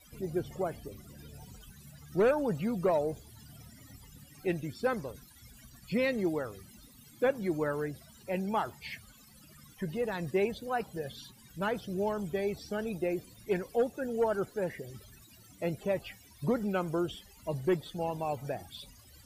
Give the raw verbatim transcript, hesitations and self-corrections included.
is this question. Where would you go in December, January, February, and March to get on days like this, nice warm days, sunny days, in open water fishing and catch good numbers of big smallmouth bass?